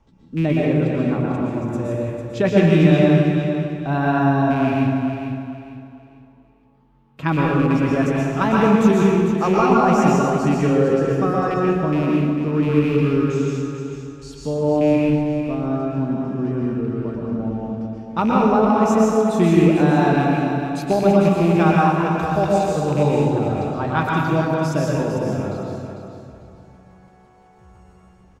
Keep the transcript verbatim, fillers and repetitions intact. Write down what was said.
negative as well, not positive. Check in here. Um, camera rules, I guess. I'm going to allow myself to go to five point three spawn, five point three point one. I'm going to allow myself to um, spawn myself a full card at the cost of a whole card. I have to drop the set whole card.